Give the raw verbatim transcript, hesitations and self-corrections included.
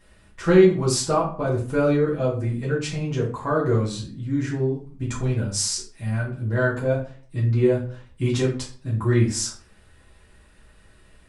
Trade was stopped by the failure of the interchange of cargoes usual between us and America, India, Egypt, and Greece.